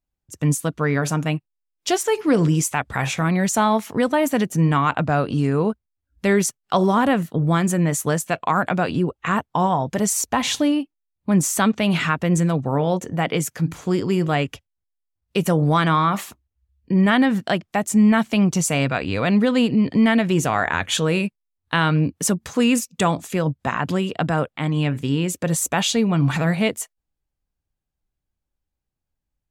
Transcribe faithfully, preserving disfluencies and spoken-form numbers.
it's been slippery or something, just like release that pressure on yourself. Realize that it's not about you. There's a lot of ones in this list that aren't about you at all, but especially when something happens in the world that is completely like, it's a one-off, none of like, that's nothing to say about you. And really n- none of these are actually. Um, so please don't feel badly about any of these, but especially when weather hits,